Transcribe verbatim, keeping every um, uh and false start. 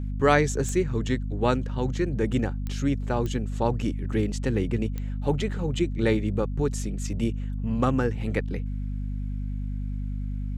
Price ꯑꯁꯤ ꯍꯧꯖꯤꯛ one ꯊꯥꯎꯖꯟꯗꯒꯤꯅ three thousand ꯐꯥꯎꯒꯤ ꯔꯦꯟꯖꯇ ꯂꯩꯒꯅꯤ꯫ ꯍꯧꯖꯤꯛ ꯍꯧꯖꯤꯛ ꯂꯩꯔꯤꯕ ꯄꯣꯠꯁꯤꯡꯁꯤꯗꯤ ꯃꯃꯜ ꯍꯦꯟꯒꯠꯂꯦ꯫